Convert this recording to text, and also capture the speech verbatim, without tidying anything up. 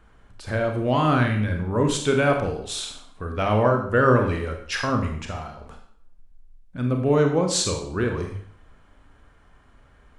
to have wine and roasted apples, for thou art verily a charming child. And the boy was so, really.